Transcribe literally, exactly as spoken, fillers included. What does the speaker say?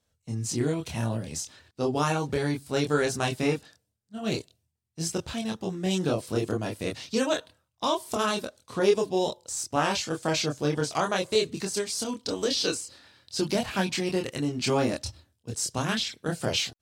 and zero calories. The wild berry flavor is my fave. No, wait. Is the pineapple mango flavor my fave? You know what? All five craveable Splash Refresher flavors are my fave because they're so delicious. So get hydrated and enjoy it with Splash Refresher.